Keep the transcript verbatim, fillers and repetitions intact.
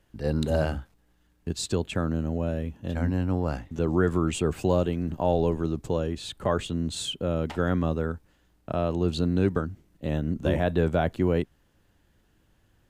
And uh, it's still churning away. And turning away. The rivers are flooding all over the place. Carson's uh, grandmother uh, lives in New Bern, and they had to evacuate